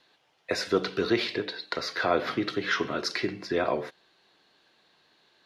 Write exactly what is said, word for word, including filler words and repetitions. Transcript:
Es wird berichtet, dass Karl Friedrich schon als Kind sehr auf